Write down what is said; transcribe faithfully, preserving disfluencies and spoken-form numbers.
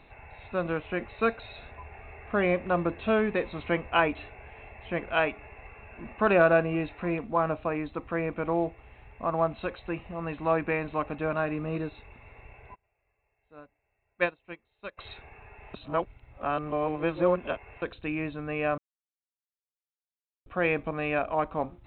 cylinder of strength six, preamp number two, that's a strength eight. Strength eight. Pretty I'd only use preamp one if I use the preamp at all on one sixty on these low bands like I do on eighty meters. So about a strength six. Nope. And I'll sixty using the um, preamp on the uh, Icom.